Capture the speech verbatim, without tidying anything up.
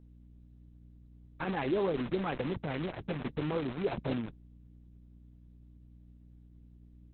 ana yawan rigima da mutane akan bikin maulidi a Kano.